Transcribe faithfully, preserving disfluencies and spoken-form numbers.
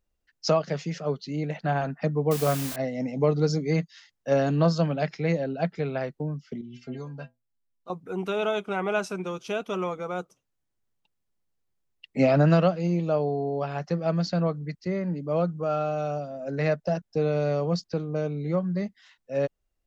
سواء خفيف او تقيل. احنا هنحب برضو هن... يعني برضو لازم ايه آه ننظم الاكل الاكل اللي هيكون في, ال... في اليوم ده. طب انت ايه رأيك، نعملها سندوتشات ولا وجبات؟ يعني انا رايي لو هتبقى مثلا وجبتين، يبقى وجبه اللي هي بتاعت آه، وسط ال- اليوم دي،